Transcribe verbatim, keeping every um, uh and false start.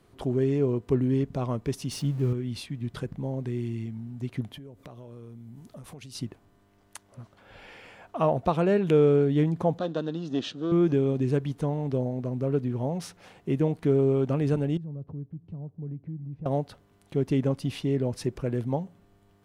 trouvés euh, pollués par un pesticide euh, issu du traitement des, des cultures par euh, un fongicide. Voilà. Alors, en parallèle, euh, il y a une campagne d'analyse des cheveux de, des habitants dans, dans, dans la Durance. Et donc, euh, dans les analyses, on a trouvé plus de quarante molécules différentes qui ont été identifiées lors de ces prélèvements.